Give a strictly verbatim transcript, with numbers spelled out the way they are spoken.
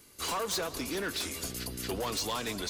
carves out the inner teeth, the ones lining the